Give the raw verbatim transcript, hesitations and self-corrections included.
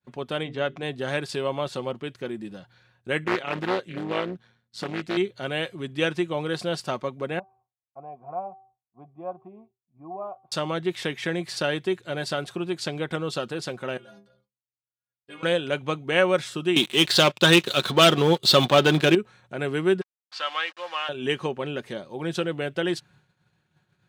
પોતાની જાતને જાહેર સેવામાં સમર્પિત કરી દીધા. રેડ્ડી આંધ્ર યુવાન સમિતિ અને વિદ્યાર્થી કોંગ્રેસના સ્થાપક બન્યા અને ઘણા વિદ્યાર્થી યુવા સામાજિક, શૈક્ષણિક, સાહિત્યિક અને સાંસ્કૃતિક સંગઠનો સાથે સંકળાયેલા હતા. તેમણે લગભગ બે વર્ષ સુધી એક સાપ્તાહિક અખબારનું સંપાદન કર્યું અને વિવિધ સામાયિકોમાં લેખો પણ લખ્યા. ઓગણીસો ને બેતાલીસ